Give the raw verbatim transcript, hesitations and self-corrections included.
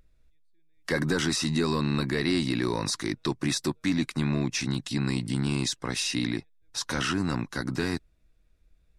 Когда же сидел он на горе Елеонской, то приступили к нему ученики наедине и спросили: «Скажи нам, когда это